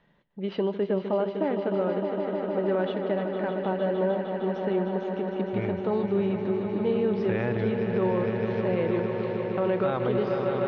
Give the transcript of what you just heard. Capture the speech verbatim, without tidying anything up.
Vixe, eu não sei se eu vou falar certo agora, mas eu acho que era caparanã, não sei, um mosquito que pica Hum, tão doído. Meu Deus, que sério? dor, sério. É um negócio Ah, que mas ele